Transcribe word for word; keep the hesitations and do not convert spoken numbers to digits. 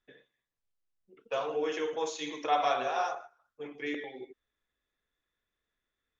Então, hoje eu consigo trabalhar um emprego